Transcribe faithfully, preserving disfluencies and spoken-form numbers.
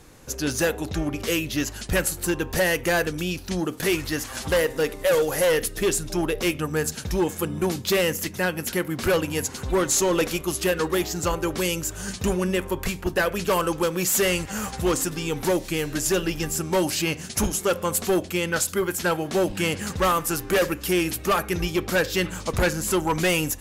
Masters echo through the ages, pencil to the pad, guiding me through the pages. Led like arrowheads, piercing through the ignorance. Do it for new gens, stick noggins carry brilliance. Words soar like eagles, generations on their wings. Doing it for people that we honor when we sing. Voice of the unbroken, resilience in motion. Truths left unspoken, our spirits now awoken. Rhymes as barricades, blocking the oppression. Our presence still remains.